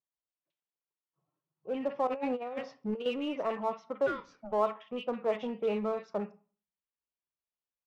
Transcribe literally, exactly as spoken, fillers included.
In the following years, navies and hospitals bought decompression chambers,